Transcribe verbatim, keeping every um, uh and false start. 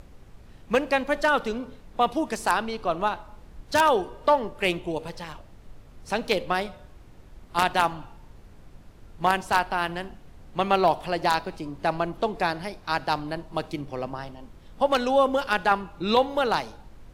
เหมือนกันพระเจ้าถึงมาพูดกับสามีก่อนว่าเจ้าต้องเกรงกลัวพระเจ้าสังเกตไหมอาดัมมารซาตานนั้นมันมาหลอกภรรยาก็จริงแต่มันต้องการให้อาดัมนั้นมากินผลไม้นั้นเพราะมันรู้ว่าเมื่ออาดัมล้มเมื่อไหร่